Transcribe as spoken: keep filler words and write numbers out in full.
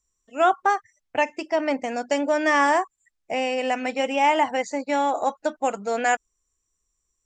Ropa, prácticamente no tengo nada. Eh, la mayoría de las veces yo opto por donar